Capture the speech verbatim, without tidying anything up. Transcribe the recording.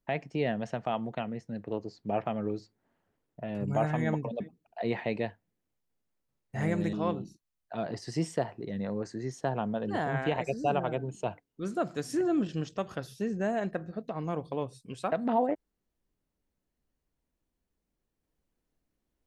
حاجات كتير يعني، مثلا فا- ممكن اعمل صينيه بطاطس، بعرف اعمل رز، أه طب ما ده بعرف حاجة اعمل جامدة. مكرونه، اي حاجه. دي حاجة جامدة اه. خالص. آه، السوسيس سهل يعني، هو السوسيس سهل عامه، اللحوم فيه لا حاجات السوسيس سهله وحاجات ده مش سهله. بالظبط، السوسيس ده مش مش طبخة، السوسيس ده انت بتحطه على النار وخلاص، مش طب صح؟ ما هو